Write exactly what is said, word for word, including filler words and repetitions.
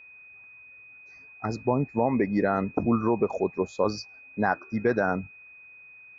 از بانک وام بگیرن پول رو به خودروساز نقدی بدن